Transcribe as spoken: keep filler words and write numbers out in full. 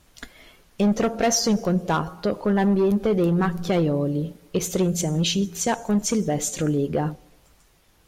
Entrò presto in contatto con l'ambiente dei macchiaioli e strinse amicizia con Silvestro Lega.